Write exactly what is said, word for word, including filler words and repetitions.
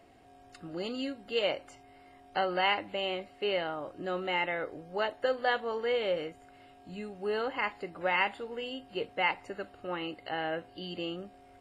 when you get a lap band filled, no matter what the level is, you will have to gradually get back to the point of eating